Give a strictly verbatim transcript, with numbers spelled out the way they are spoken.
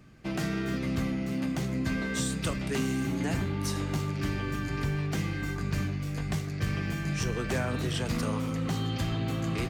Stoppé net. Je regarde et j'attends. Et